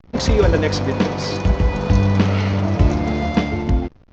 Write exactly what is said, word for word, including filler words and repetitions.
See you on the next videos.